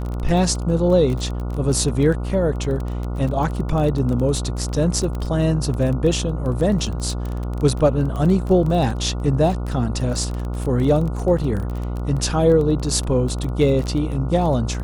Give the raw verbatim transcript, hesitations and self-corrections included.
past middle age, of a severe character, and occupied in the most extensive plans of ambition or vengeance, was but an unequal match in that contest for a young courtier entirely disposed to gaiety and gallantry.